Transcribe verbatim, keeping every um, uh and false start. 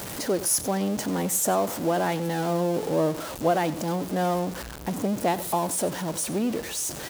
to explain to myself what I know or what I don't know, I think that also helps readers.